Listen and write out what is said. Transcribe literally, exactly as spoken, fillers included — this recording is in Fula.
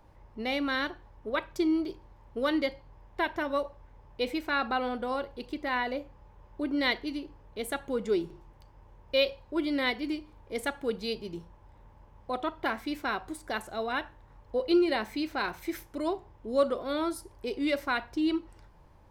Neymar wattindi wonde tatawo e FIFA Ballon d'Or e kitale ujunaji ɗiɗi e sappo joyi e ujunaji ɗiɗi e sappo jeeɗiɗi o totta FIFA Puskas Award o innira FIFA FIF Pro wodo onze e UEFA Team